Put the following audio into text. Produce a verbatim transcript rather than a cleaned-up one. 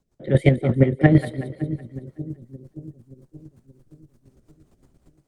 cuatrocientos mil pesos.